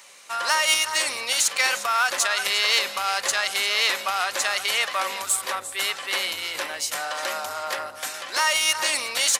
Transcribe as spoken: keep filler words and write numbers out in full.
Leidin işker baçahe baçahe baçahe bamusma pepe nasha Leidin